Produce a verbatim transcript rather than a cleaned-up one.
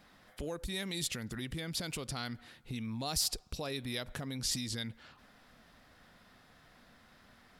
four p.m. Eastern, three p.m. Central Time. He must play the upcoming season.